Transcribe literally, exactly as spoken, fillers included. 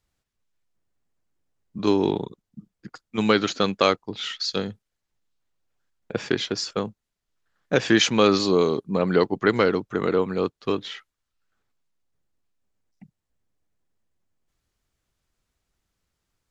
do, no meio dos tentáculos, sim. É fixe esse filme. É fixe, mas uh, não é melhor que o primeiro. O primeiro é o melhor de todos.